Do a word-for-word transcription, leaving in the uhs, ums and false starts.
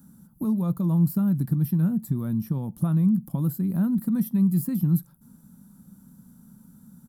will work alongside the Commissioner to ensure planning, policy and commissioning decisions